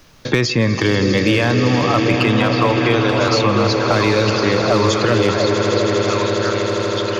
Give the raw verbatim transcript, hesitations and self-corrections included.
Especie entre mediano a pequeña propia de las zonas áridas de Australia.